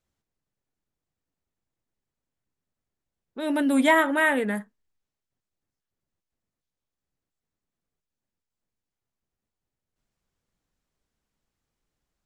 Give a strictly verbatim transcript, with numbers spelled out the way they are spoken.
เออมันดูยากมากเลยนะ